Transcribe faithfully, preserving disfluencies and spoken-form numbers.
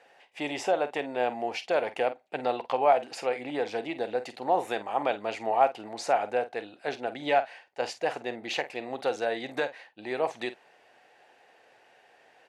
في رسالة مشتركة أن القواعد الإسرائيلية الجديدة التي تنظم عمل مجموعات المساعدات الأجنبية تستخدم بشكل متزايد لرفض